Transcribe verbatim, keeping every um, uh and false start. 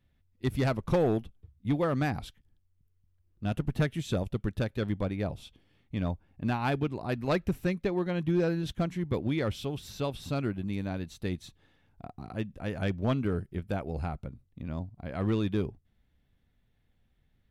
if you have a cold, you wear a mask. Not to protect yourself, to protect everybody else. You know, and now I would, I'd like to think that we're going to do that in this country, but we are so self-centered in the United States. I, I, I wonder if that will happen. You know, I, I really do.